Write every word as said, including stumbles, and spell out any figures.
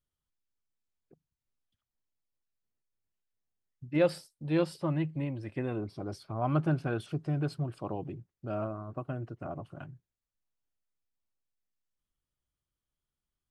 دي يص... دي يا اسطى نيك نيمز كده للفلاسفة. هو عامة الفيلسوف التاني ده اسمه الفارابي، ده أعتقد أنت تعرفه يعني.